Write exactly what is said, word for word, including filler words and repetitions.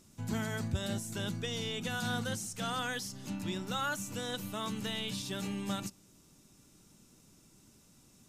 Purpose, the bigger the scars. We lost the foundation, but